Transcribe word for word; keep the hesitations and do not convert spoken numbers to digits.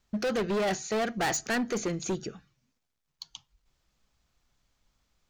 debía ser bastante sencillo.